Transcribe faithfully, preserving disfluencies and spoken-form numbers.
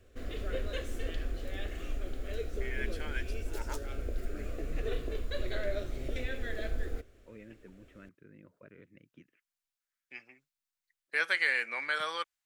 Obviamente mucho más entretenido jugar el Snake Eater. Uh-huh. Fíjate que no me he dado